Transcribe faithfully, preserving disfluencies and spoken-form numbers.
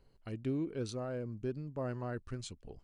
I do as I am bidden by my principal.